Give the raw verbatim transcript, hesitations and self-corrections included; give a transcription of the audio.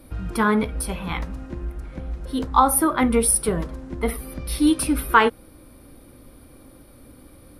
done to him. He also understood the key to fight